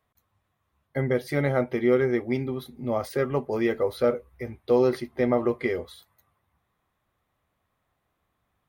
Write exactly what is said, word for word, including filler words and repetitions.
En versiones anteriores de Windows no hacerlo podía causar en todo el sistema bloqueos.